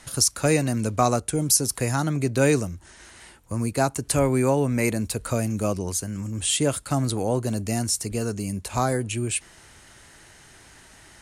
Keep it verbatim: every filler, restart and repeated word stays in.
Koyanim, the Balaturm says, Kohanim Gedolim. When we got the Torah, we all were made into Kohen Gadol's, and when Mashiach comes, we're all going to dance together, the entire Jewish